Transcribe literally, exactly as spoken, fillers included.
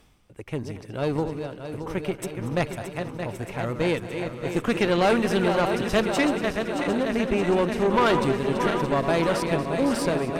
The Kensington Oval, the cricket mecca of the Caribbean. If the cricket alone isn't enough to tempt you, then let me be the one to remind you that a trip to Barbados can also include